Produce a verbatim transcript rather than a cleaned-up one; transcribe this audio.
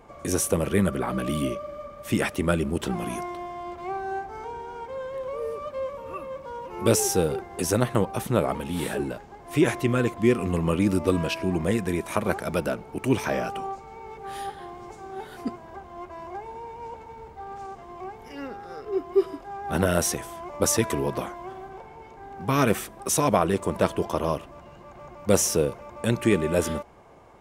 إذا استمرينا بالعملية في احتمال يموت المريض، بس إذا نحن وقفنا العملية هلأ في احتمال كبير إنه المريض يضل مشلول وما يقدر يتحرك أبداً وطول حياته. أنا آسف بس هيك الوضع. بعرف صعب عليكم تاخدوا قرار، بس أنتوا يلي لازم